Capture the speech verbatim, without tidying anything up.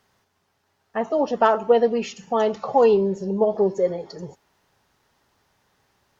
I thought about whether we should find coins and models in it and